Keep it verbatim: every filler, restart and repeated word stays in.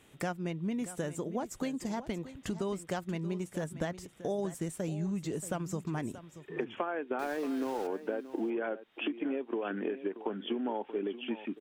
government ministers. Government What's ministers. going to happen going to, to those government to those ministers government that ministers owe ZESA huge sums of money? As far as I know, that we are treating everyone as a consumer of electricity.